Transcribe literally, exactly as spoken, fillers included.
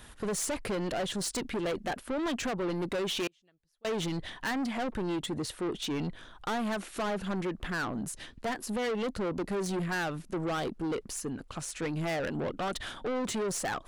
For the second, I shall stipulate that for my trouble in negotiation and persuasion, and helping you to this fortune, I have five hundred pounds. That's very little, because you have the ripe lips and the clustering hair and whatnot, all to yourself.